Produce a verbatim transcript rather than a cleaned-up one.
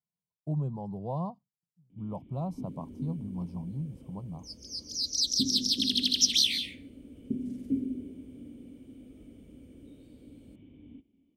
au même endroit, leur place à partir du mois de janvier jusqu'au mois de mars.